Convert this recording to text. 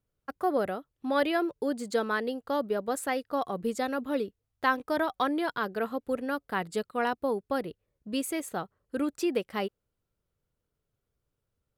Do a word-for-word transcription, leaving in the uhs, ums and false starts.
ଆକବର ମରିୟମ ଉଜ୍ ଜମାନୀଙ୍କ ବ୍ୟବସାୟିକ ଅଭିଯାନ ଭଳି ତାଙ୍କର ଅନ୍ୟ ଆଗ୍ରହପୂର୍ଣ୍ଣ କାର୍ଯ୍ୟକଳାପ ଉପରେ ବିଶେଷ ରୁଚି ଦେଖାଇ ।